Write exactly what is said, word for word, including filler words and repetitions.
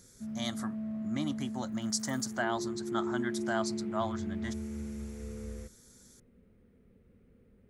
And for many people, it means tens of thousands, if not hundreds of thousands of dollars in addition.